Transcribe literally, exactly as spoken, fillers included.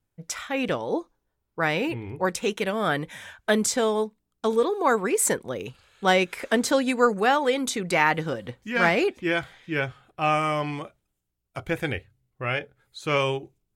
title, right? Mm-hmm. Or take it on until a little more recently, like until you were well into dadhood, yeah, right? Yeah, yeah. Um, epiphany, right? So